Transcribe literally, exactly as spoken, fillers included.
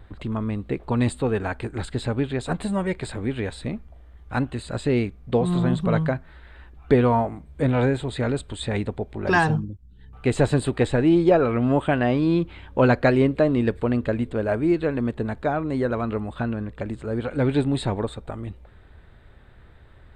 últimamente con esto de la que, las quesabirrias. Antes no había quesabirrias, ¿eh? Antes, hace dos, tres uh-huh. años para acá. Pero en las redes sociales pues se ha ido popularizando. Claro. Que se hacen su quesadilla, la remojan ahí, o la calientan y le ponen caldito de la birria, le meten la carne y ya la van remojando en el caldito de la birria. La birria es muy sabrosa también.